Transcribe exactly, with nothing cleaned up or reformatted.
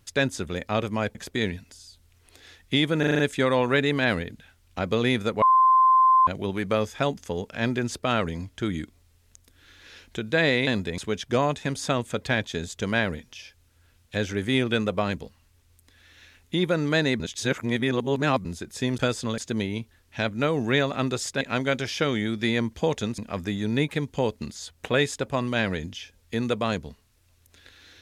extensively out of my experience. Even if you're already married, I believe that what will be both helpful and inspiring to you. Today, endings which God himself attaches to marriage, as revealed in the Bible. Even many mountains, it seems personally to me, have no real understanding. I'm going to show you the importance of the unique importance placed upon marriage in the Bible.